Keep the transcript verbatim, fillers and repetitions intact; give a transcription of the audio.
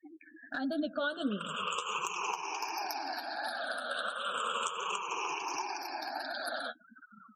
and an economy.